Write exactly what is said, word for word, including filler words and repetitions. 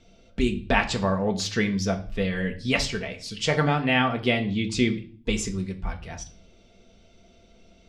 big batch of our old streams up there yesterday. So check them out now. Again, YouTube, Basically Good Podcast.